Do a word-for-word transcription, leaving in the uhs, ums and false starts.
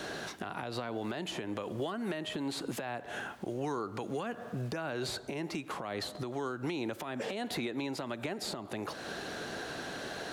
uh, as I will mention, but one mentions that word. But what does Antichrist, the word, mean? If I'm anti, it means I'm against something.